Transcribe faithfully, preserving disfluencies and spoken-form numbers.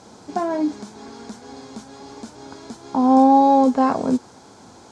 Bye. Oh, that one.